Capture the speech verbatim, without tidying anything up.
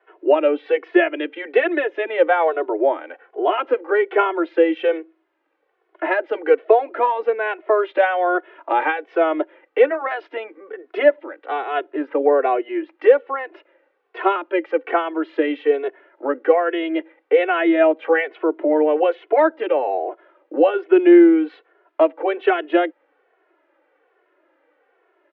one oh six point seven. If you did miss any of hour number one, lots of great conversation. I had some good phone calls in that first hour. I had some interesting, different uh, is the word I'll use, different topics of conversation regarding N I L, transfer portal. And what sparked it all was the news of Quinshon Judkins